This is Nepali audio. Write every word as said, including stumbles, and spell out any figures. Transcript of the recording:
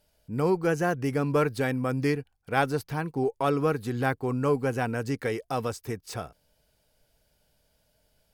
नौगजा दिगम्बर जैन मन्दिर राजस्थानको अलवर जिल्लाको नौगजा नजिकै अवस्थित छ।